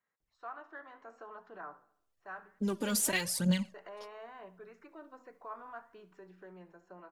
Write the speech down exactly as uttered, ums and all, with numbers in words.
só na fermentação natural, sabe? No processo, né? É, por isso que quando você come uma pizza de fermentação natural,